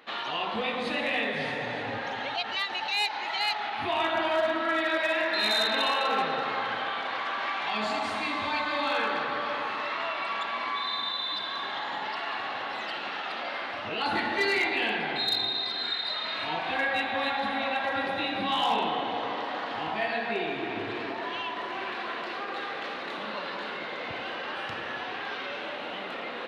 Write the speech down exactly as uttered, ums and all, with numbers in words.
Oh, twenty seconds. Dikit lang, dikit, dikit. Four, four, three again. There we go. Oh, sixteen point one. Last fifteen. Oh, thirteen point three, number fifteen foul. Oh, penalty.